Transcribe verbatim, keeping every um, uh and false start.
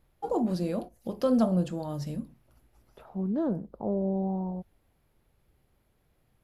거 보세요? 어떤 장르 좋아하세요? 저는, 어,